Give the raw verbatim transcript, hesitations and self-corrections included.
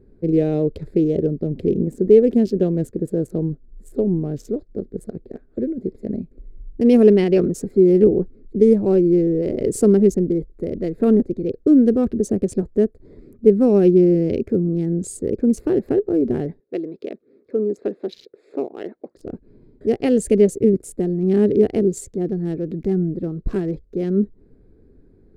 miljö och kaféer runt omkring. Så det är väl kanske de jag skulle säga som sommarslott att besöka. Har du något tips, Jenny? Men jag håller med dig om Sofiero. Vi har ju sommarhus en bit därifrån. Jag tycker det är underbart att besöka slottet. Det var ju kungens, kungens farfar var ju där väldigt mycket. Kungens farfars far också. Jag älskar deras utställningar. Jag älskar den här rhododendronparken.